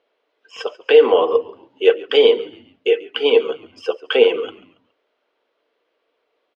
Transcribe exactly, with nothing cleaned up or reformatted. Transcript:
Teqqimeḍ, yeqqim, iqqim, teqqim.